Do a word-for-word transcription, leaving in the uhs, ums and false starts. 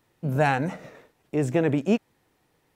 then is going to be equal